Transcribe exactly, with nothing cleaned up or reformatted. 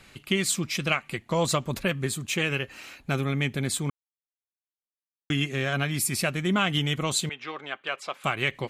Che succederà? Che cosa potrebbe succedere? Naturalmente nessuno. Voi eh, analisti siate dei maghi nei prossimi giorni a Piazza Affari. Ecco,